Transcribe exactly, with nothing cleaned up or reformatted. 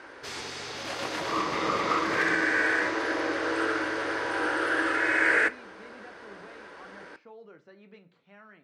That you've been carrying.